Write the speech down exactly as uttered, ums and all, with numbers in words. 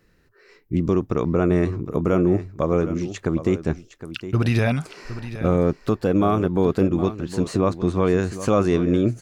výboru pro obrany, obranu. Pavel Růžička, vítejte. Dobrý den. Dobrý den. To téma, nebo ten důvod, proč jsem si vás pozval, je zcela zjevný.